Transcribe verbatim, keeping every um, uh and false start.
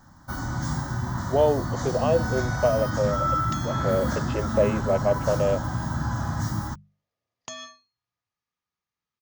Well, because I'm in quite like a like a, a gym phase, like I'm trying to